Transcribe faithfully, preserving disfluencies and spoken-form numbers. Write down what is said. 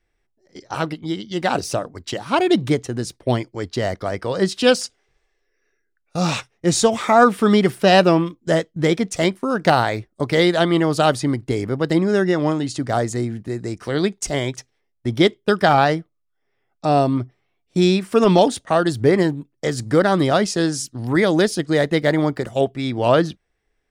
how you, you got to start with Jack. How did it get to this point with Jack Eichel? It's just, uh, it's so hard for me to fathom that they could tank for a guy. Okay. I mean, it was obviously McDavid, but they knew they were getting one of these two guys. They, they, they clearly tanked. They get their guy. Um, he, for the most part, has been in, as good on the ice as realistically I think anyone could hope he was.